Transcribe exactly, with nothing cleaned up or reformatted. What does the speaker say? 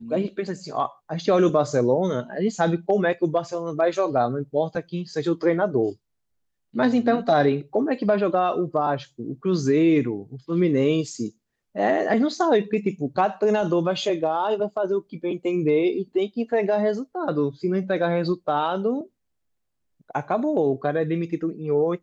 A gente pensa assim, ó, a gente olha o Barcelona, a gente sabe como é que o Barcelona vai jogar, não importa quem seja o treinador. Mas em Uhum. perguntarem como é que vai jogar o Vasco, o Cruzeiro, o Fluminense, é, a gente não sabe, porque tipo, cada treinador vai chegar e vai fazer o que bem entender e tem que entregar resultado. Se não entregar resultado, acabou. O cara é demitido em oito,